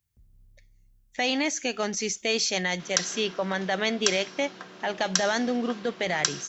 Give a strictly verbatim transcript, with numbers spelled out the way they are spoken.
Feines que consisteixen a exercir comandament directe al capdavant d'un grup d'operaris.